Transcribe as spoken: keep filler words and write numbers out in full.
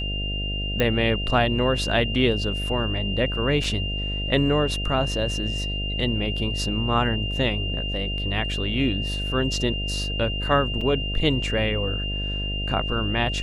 They may apply Norse ideas of form and decoration and Norse processes in making some modern thing that they can actually use. For instance, a carved wood pin tray or copper match